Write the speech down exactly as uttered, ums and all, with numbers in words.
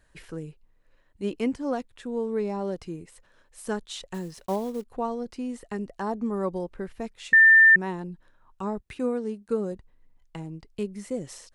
Briefly, the intellectual realities, such as all the qualities and admirable perfection of man, are purely good and exist.